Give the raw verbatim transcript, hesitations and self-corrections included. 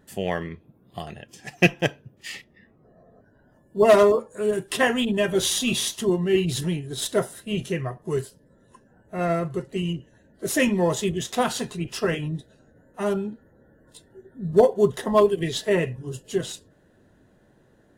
form on it. Well, uh, Terry never ceased to amaze me, the stuff he came up with. Uh, but the, the thing was, he was classically trained, and what would come out of his head was just